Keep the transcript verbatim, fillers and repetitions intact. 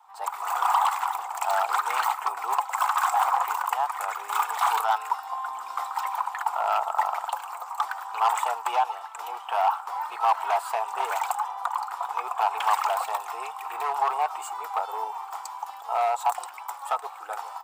cek dulu ya. Uh, ini dulu gate-nya dari ukuran uh, enam sentian ya, ini udah lima belas senti ya, ini udah lima belas senti, ini umurnya di sini baru uh, satu, satu bulan ya.